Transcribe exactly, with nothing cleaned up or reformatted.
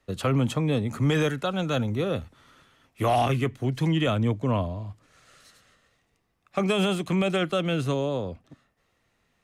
젊은 청년이 금메달을 따낸다는 게 야 이게 보통 일이 아니었구나. 황정현 선수 금메달 따면서